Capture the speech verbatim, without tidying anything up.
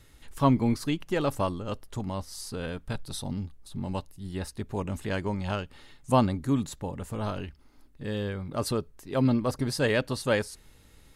Framgångsrikt i alla fall att Thomas Pettersson, som har varit gäst i podden flera gånger här, vann en guldspade för det här. Eh, alltså ett, ja men vad ska vi säga, ett av Sveriges